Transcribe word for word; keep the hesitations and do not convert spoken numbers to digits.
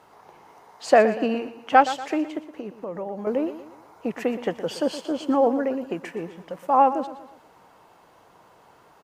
So he just treated people normally. He treated the sisters normally. He treated the fathers